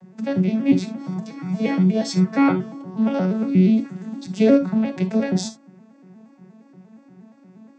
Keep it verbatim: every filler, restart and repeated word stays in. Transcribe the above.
Termini yang dihasilkan melalui skill competensi.